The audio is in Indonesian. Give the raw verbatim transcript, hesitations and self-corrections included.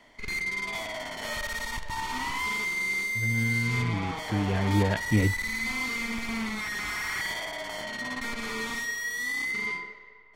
Hmm, gitu ya, iya, iya.